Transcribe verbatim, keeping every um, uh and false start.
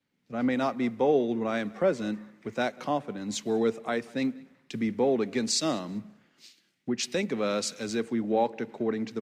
that I may not be bold when I am present with that confidence wherewith I think to be bold against some, which think of us as if we walked according to the